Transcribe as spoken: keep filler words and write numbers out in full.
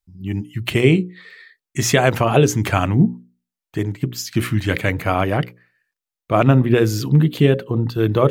U K ist ja einfach alles ein Kanu. Den gibt es gefühlt ja kein Kajak. Bei anderen wieder ist es umgekehrt und in Deutschland